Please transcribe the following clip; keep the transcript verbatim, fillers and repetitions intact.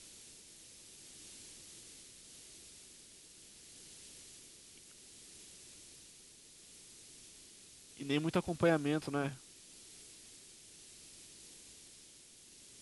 E nem muito acompanhamento, né?